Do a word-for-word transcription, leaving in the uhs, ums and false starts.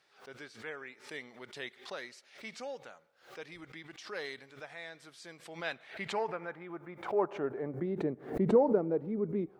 that this very thing would take place. He told them that he would be betrayed into the hands of sinful men. He told them that he would be tortured and beaten. He told them that he would be